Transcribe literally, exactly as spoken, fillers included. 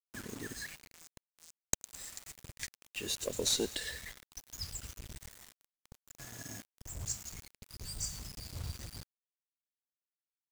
It is just opposite.